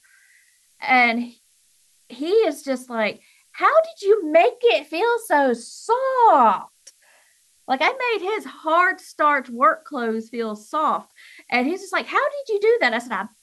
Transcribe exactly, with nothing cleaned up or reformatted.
And he is just like, how did you make it feel so soft? Like, I made his hard starch work clothes feel soft. And he's just like, how did you do that? I said, I